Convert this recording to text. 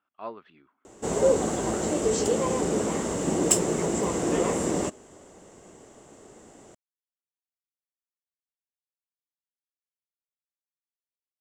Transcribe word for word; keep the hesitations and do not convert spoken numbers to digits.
all of you.